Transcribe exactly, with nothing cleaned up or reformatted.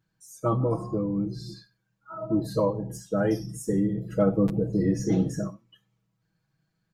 Some of those who saw it slide say it travelled with a hissing sound.